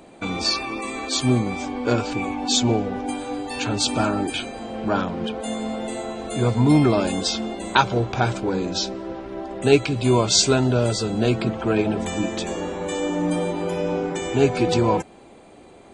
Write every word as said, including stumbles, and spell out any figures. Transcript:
Smooth, earthy, small, transparent, round. You have moonlines, apple pathways. Naked you are slender as a naked grain of wheat. Naked you are